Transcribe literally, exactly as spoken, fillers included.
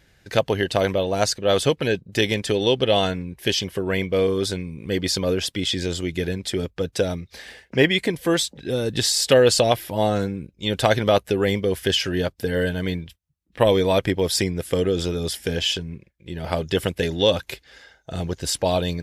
a couple here talking about Alaska, but I was hoping to dig into a little bit on fishing for rainbows and maybe some other species as we get into it. But um, maybe you can first uh, just start us off on, you know, talking about the rainbow fishery up there. And I mean, probably a lot of people have seen the photos of those fish and, you know, how different they look uh, with the spotting